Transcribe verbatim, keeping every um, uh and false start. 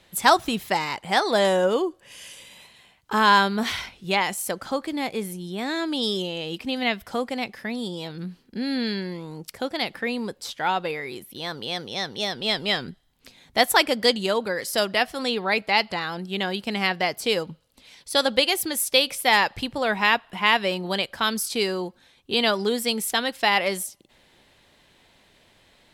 It's healthy fat. Hello. Um, yes. So coconut is yummy. You can even have coconut cream. Mmm. Coconut cream with strawberries. Yum, yum, yum, yum, yum, yum. That's like a good yogurt. So definitely write that down. You know, you can have that too. So the biggest mistakes that people are ha- having when it comes to, you know, losing stomach fat is